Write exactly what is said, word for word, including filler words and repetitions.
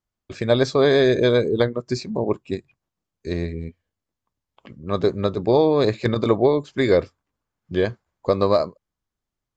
Al final eso es el, el agnosticismo, porque eh, no te, no te puedo, es que no te lo puedo explicar, ¿ya? Cuando va,